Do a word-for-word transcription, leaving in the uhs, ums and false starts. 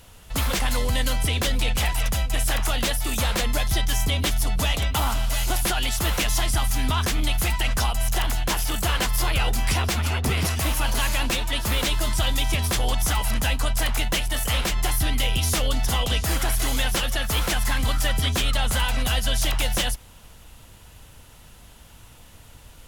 Nicht mit Kanonen und Säbeln gekämpft, deshalb verlierst du ja, dein Rap-Shit ist nämlich zu wack. uh, Was soll ich mit dir Scheißhaufen machen? Ich fick deinen Kopf, dann hast du danach zwei Augenklappen. Bitch, ich vertrag angeblich wenig und soll mich jetzt totsaufen. Dein Kurzzeitgedächtnis, ey, das finde ich schon traurig. Dass du mehr sollst als ich, das kann grundsätzlich jeder sagen. Also schick jetzt erst